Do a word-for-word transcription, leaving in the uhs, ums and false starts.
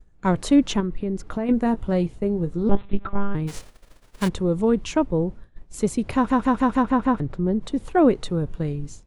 Our two champions claimed their plaything with lovely cries, and to avoid trouble, Sissy ca-ca-ca-ca-ca-ca-ca-gentleman to throw it to her, please.